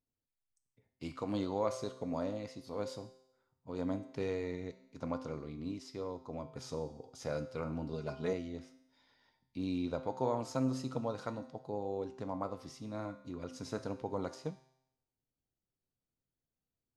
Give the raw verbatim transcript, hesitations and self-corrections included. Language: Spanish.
Y cómo llegó a ser como es y todo eso. Obviamente, y te muestra los inicios, cómo empezó, se adentró en el mundo de las leyes. Y de a poco va avanzando así como dejando un poco el tema más de oficina, igual se centra un poco en la acción.